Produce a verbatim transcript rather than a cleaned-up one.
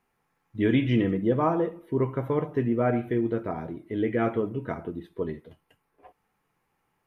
Di origine medievale, fu roccaforte di vari feudatari e legato al Ducato di Spoleto.